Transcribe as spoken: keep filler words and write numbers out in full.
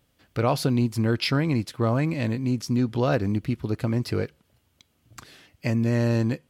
but also needs nurturing and needs growing, and it needs new blood and new people to come into it. And then